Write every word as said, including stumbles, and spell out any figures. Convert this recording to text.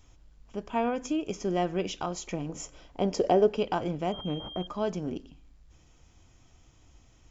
the priority is to leverage our strengths and to allocate our investments accordingly